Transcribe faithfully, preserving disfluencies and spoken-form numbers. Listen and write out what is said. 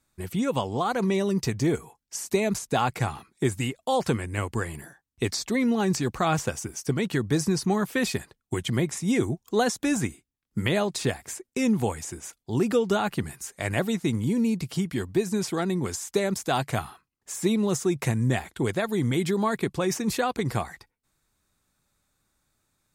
If you have a lot of mailing to do, Stamps dot com is the ultimate no-brainer. It streamlines your processes to make your business more efficient, which makes you less busy. Mail checks, invoices, legal documents, and everything you need to keep your business running with Stamps dot com. Seamlessly connect with every major marketplace and shopping cart.